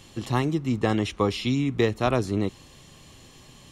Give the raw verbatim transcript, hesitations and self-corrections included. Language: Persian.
دلتنگ دیدنش باشی بهتر از اینه.